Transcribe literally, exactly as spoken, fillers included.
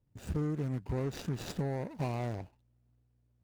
Food in a grocery store aisle.